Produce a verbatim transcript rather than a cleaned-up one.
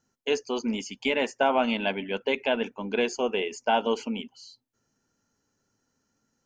Estos ni siquiera estaban en la Biblioteca del Congreso de Estados Unidos.